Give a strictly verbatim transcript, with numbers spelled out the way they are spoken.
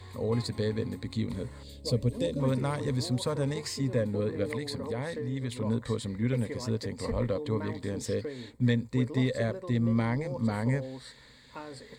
årligt tilbagevendende begivenhed. Så på den måde, nej, jeg vil som sådan ikke sige, at der er noget, i hvert fald ikke som jeg lige vil slå ned på, som lytterne kan sidde og tænke på, hold op, det var virkelig det, han sagde. Men det, det, er, det er mange, mange